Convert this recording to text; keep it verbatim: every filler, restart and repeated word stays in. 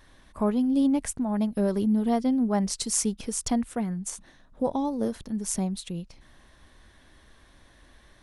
Accordingly, next morning early, Nureddin went to seek his ten friends, who all lived in the same street.